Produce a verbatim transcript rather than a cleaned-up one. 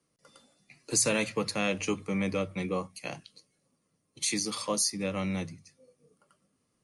پسرک با تعجب به مداد نگاه کرد. او چیز خاصی در آن ندید.